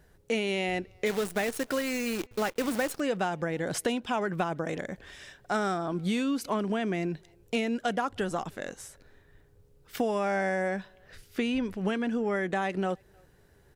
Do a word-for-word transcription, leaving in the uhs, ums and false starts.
And it was basically like it was basically a vibrator, a steam powered vibrator, um, used on women in a doctor's office for fem- women who were diagnosed.